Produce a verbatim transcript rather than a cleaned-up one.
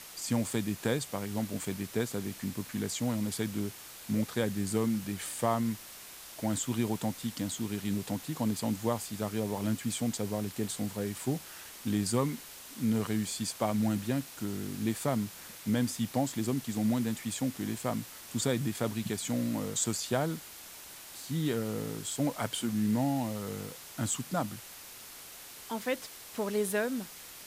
Si on fait des tests, par exemple, on fait des tests avec une population et on essaye de montrer à des hommes, des femmes qui ont un sourire authentique et un sourire inauthentique, en essayant de voir s'ils arrivent à avoir l'intuition de savoir lesquels sont vrais et faux, les hommes ne réussissent pas moins bien que les femmes, même s'ils pensent, les hommes, qu'ils ont moins d'intuition que les femmes. Tout ça est des fabrications euh, sociales qui euh, sont absolument euh, insoutenables. En fait, pour les hommes,